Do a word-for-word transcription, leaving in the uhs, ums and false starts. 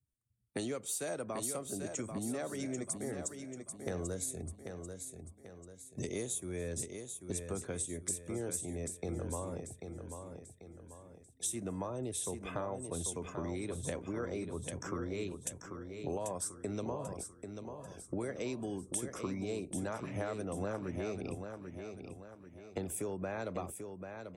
and you're upset about something that you've never even experienced, and listen, and listen, and listen. The issue is, is because you're experiencing it in the mind, in the mind, in the mind. See, the mind is so powerful and so creative that we're able to create lost in the mind. In the mind, we're able to create not having a Lamborghini and feel bad about feel bad about.